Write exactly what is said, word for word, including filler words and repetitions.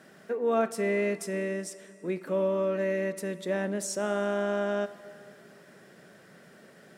What it is, we call it a genocide.